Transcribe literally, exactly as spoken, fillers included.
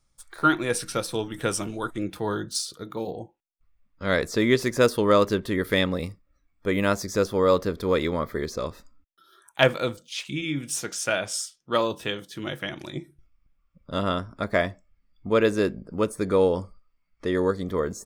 currently as successful because I'm working towards a goal. All right, so you're successful relative to your family, but you're not successful relative to what you want for yourself. I've achieved success relative to my family. Uh-huh, okay. What is it? What's the goal that you're working towards?